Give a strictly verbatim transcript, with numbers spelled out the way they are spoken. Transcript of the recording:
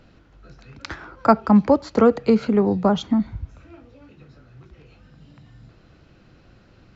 как компот строит эйфелеву башню